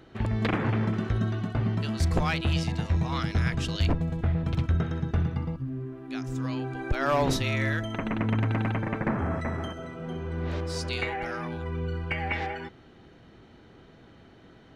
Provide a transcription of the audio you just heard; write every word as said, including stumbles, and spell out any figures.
It was quite easy to the line, actually. Got throwable barrels here. Steel barrel.